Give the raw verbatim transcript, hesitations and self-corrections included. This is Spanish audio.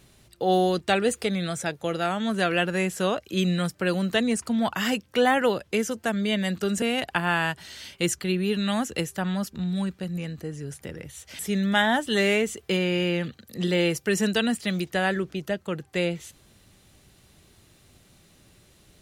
o tal vez que ni nos acordábamos de hablar de eso y nos preguntan y es como, ay, claro, eso también. Entonces, a escribirnos, estamos muy pendientes de ustedes. Sin más, les, eh, les presento a nuestra invitada Lupita Cortés.